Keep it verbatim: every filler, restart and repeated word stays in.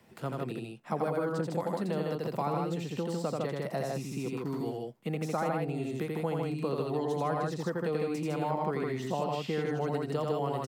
company. However, it's important to note that the filings are still subject to S E C approval. In exciting news, Bitcoin Depot, the world's largest crypto A T M operator, saw its shares more than double on its